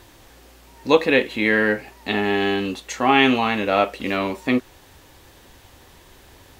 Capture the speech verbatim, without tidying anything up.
look at it here and try and line it up, you know, think